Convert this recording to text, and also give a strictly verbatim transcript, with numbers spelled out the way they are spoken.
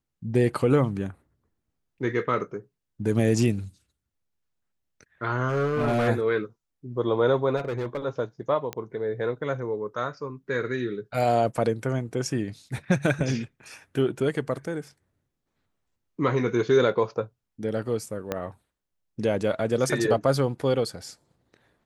De Colombia, ¿De qué parte? de Medellín. Ah, Ah, bueno, bueno. Por lo menos buena región para la salchipapa, porque me dijeron que las de Bogotá son terribles. ah, aparentemente sí. ¿Tú, tú de qué parte eres? Imagínate, yo soy de la costa. De la costa, wow. Ya, ya, allá las Sí, salchipapas son poderosas.